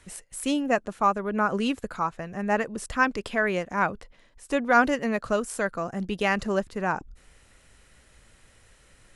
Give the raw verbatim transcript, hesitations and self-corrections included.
seeing that the father would not leave the coffin and that it was time to carry it out, stood round it in a close circle and began to lift it up.